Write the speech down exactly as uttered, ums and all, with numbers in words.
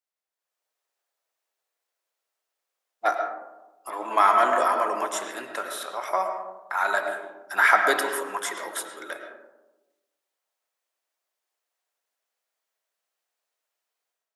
لأ، هم عملوا عملوا ماتش الانتر الصراحة عالمي. انا حبيتهم في الماتش ده اقسم بالله.